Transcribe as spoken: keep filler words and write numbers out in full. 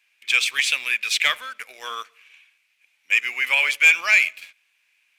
just recently discovered, or maybe we've always been right.